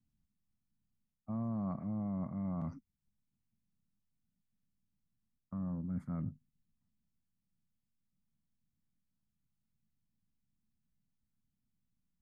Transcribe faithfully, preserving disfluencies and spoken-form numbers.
اه اه اه اه والله فعلا.